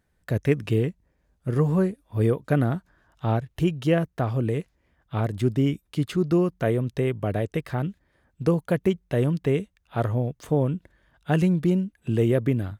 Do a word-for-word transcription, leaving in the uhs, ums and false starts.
ᱠᱟᱛᱮᱫ ᱜᱮ ᱨᱚᱦᱚᱭ ᱦᱳᱭᱳᱜ ᱠᱟᱱᱟ ᱾ ᱟᱨ ᱴᱷᱤᱠᱜᱮᱭᱟ ᱛᱟᱦᱚᱞᱮ ᱟᱨ ᱡᱩᱫᱤ ᱠᱤᱪᱷᱩ ᱫᱚ ᱛᱟᱭᱚᱢ ᱛᱮ ᱵᱟᱰᱟᱭ ᱛᱮᱠᱷᱟᱱ ᱫᱚ ᱠᱟᱴᱤᱪ ᱛᱟᱭᱚᱢ ᱛᱮ ᱟᱨᱦᱚᱸ ᱯᱷᱳᱱ ᱟᱹᱞᱤᱧ ᱵᱤᱱ ᱞᱟᱹᱭ ᱟᱹᱵᱤᱱᱟ ᱾